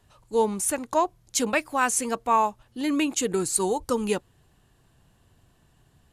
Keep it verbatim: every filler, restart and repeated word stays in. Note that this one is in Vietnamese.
gồm Sembcorp, trường Bách khoa Singapore, Liên minh chuyển đổi số công nghiệp.